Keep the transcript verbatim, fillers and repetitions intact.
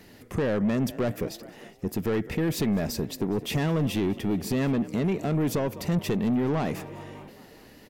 Prayer, Men's Breakfast. It's a very piercing message that will challenge you to examine any unresolved tension in your life.